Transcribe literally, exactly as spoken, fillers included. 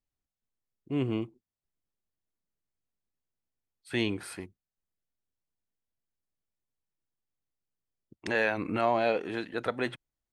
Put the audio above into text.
Uhum. Sim, sim. É, não, é, eu já, já trabalhei